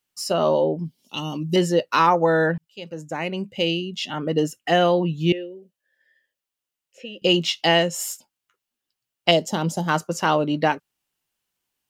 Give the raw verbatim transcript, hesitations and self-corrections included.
So um, visit our campus dining page. Um, it is L U T H S at thompson hospitality dot com.